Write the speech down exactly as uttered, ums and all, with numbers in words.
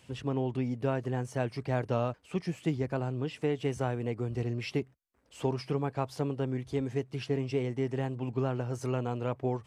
Düşman olduğu iddia edilen Selçuk Erdağ suçüstü yakalanmış ve cezaevine gönderilmişti. Soruşturma kapsamında mülkiye müfettişlerince elde edilen bulgularla hazırlanan rapor